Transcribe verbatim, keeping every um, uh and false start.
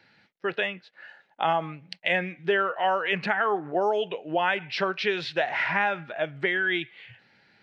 for things. Um, and there are entire worldwide churches that have a very